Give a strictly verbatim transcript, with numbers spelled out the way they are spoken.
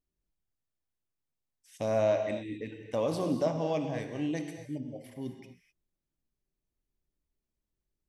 فالتوازن ده هو اللي هيقول لك هل المفروض.